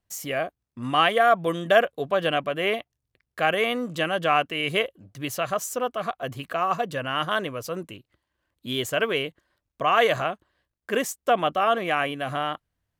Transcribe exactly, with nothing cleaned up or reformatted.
स्य मायाबुण्डर् उपजनपदे करेन्जनजातेः द्विसहस्रतः अधिकाः जनाः निवसन्ति, ये सर्वे प्रायः क्रिस्तमतानुयायिनः